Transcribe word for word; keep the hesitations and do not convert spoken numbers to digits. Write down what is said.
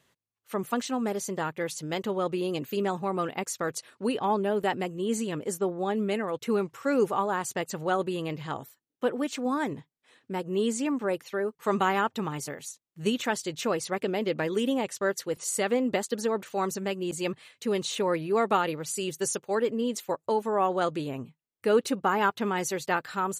From functional medicine doctors to mental well-being and female hormone experts, we all know that magnesium is the one mineral to improve all aspects of well-being and health. But which one? Magnesium Breakthrough from Bioptimizers, the trusted choice recommended by leading experts with seven best-absorbed forms of magnesium to ensure your body receives the support it needs for overall well-being. Go to bioptimizers dot com